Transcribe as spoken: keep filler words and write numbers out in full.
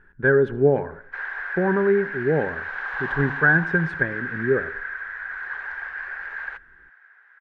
There is war, formerly war, between France and Spain in Europe.